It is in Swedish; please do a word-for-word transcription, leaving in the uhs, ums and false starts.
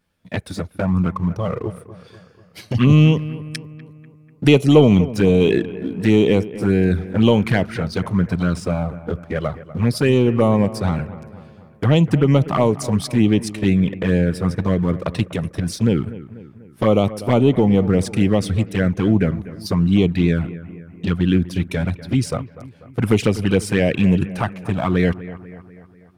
femtonhundra kommentarer. Mm. Det är ett långt, det är ett, en lång caption, så jag kommer inte läsa upp hela. Men hon säger bland annat så här: jag har inte bemött allt som skrivits kring eh, Svenska Dagbladet-artikeln tills nu. För att varje gång jag börjar skriva så hittar jag inte orden som ger det jag vill uttrycka rättvisa. För det första så vill jag säga innerligt tack till alla er